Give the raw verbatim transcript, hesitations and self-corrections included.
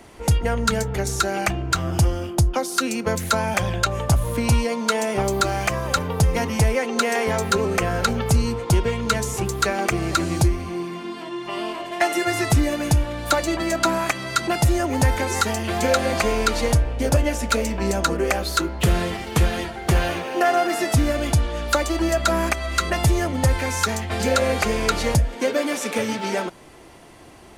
Nyamya kasa, hustle be fire. I feel nya ya wa, yadi ya nya ya wo ya inti yebenya sika baby. Enti me siti ame, faji ni ba, na tia we na kasa. Yeah yeah yeah, yebenya sika ibi amodo ya so dry dry dry. Na na me siti ame, faji ni ba, na tia we na kasa. Yeah yeah yeah, yebenya sika ibi amodo.